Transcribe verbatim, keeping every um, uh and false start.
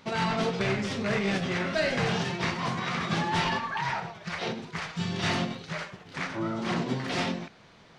Auto bass laying here, bass.